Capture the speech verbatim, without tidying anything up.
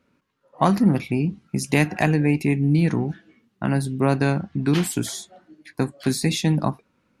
Ultimately, his death elevated Nero and his brother Drusus to the position of